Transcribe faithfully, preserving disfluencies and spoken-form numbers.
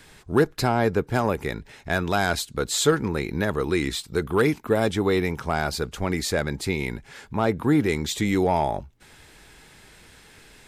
Riptide the Pelican, and last but certainly never least, the great graduating class of twenty seventeen, my greetings to you all.